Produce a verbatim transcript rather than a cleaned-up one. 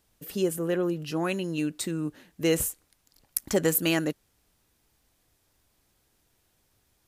if he is literally joining you to this, to this man that